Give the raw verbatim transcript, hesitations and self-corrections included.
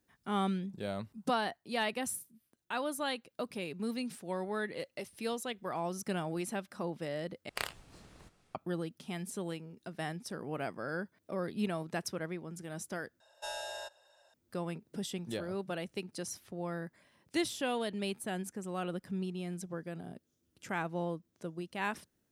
Um, yeah. But yeah, I guess I was like, okay, moving forward, it, it feels like we're all just going to always have COVID. Really canceling events or whatever, or, you know, that's what everyone's going to start going, pushing through. Yeah. But I think just for this show, it made sense because a lot of the comedians were going to travel the week after.